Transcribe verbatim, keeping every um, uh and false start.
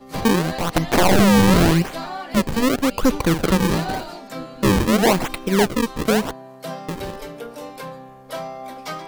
He turned her quickly from me, and he walked a little closer.